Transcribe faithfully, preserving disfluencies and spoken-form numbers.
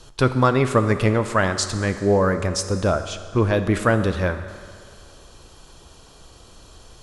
took money from the King of France to make war against the Dutch, who had befriended him.